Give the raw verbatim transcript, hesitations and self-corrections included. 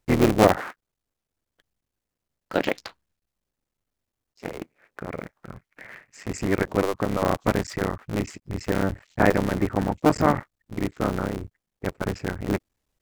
Civil War. Correcto. Sí, correcto. Sí, sí, recuerdo cuando apareció, le hic- le hicieron, Iron Man dijo mocoso, gritó, ¿no? Y, y apareció. Y le